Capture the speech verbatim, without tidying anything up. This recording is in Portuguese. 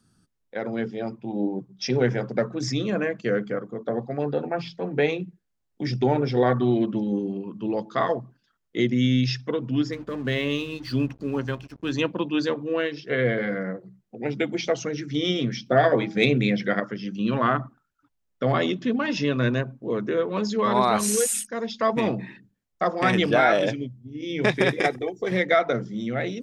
era um evento, tinha o evento da cozinha, né, que era, que era o que eu estava comandando, mas também os donos lá do, do, do local, eles produzem também, junto com o evento de cozinha, produzem algumas, é, algumas degustações de vinhos, tal, e vendem as garrafas de vinho lá. Então aí tu imagina, né? Pô, deu onze horas Nossa. da noite, os caras estavam estavam animados é. no vinho, o feriadão foi regado a vinho. Aí